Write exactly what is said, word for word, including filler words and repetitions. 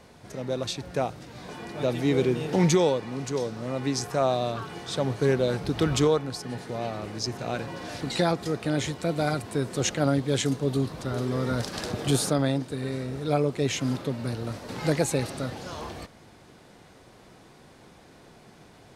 Una bella città da vivere un giorno, un giorno, una visita diciamo, per tutto il giorno, stiamo qua a visitare. Più che altro perché è una città d'arte, Toscana mi piace un po' tutta, allora giustamente la location è molto bella, da Caserta.